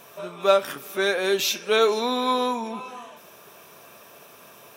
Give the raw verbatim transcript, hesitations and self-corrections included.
وقف عشق او